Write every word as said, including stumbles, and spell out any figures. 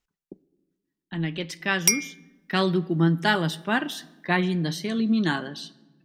En aquests casos, cal documentar les parts que hagin de ser eliminades.